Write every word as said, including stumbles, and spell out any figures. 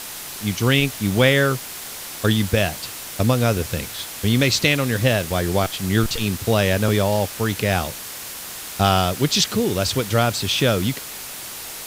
You drink, you wear, or you bet, among other things. I mean, you may stand on your head while you're watching your team play. I know you all freak out, uh, which is cool. That's what drives the show. You